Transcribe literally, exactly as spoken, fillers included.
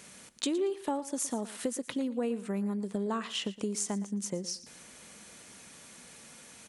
Julie felt herself physically wavering under the lash of these sentences.